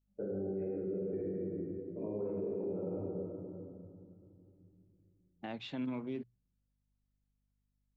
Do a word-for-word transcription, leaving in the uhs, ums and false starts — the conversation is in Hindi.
चलेंगे मतलब फिर वही देखूंगा मैं। Action movie.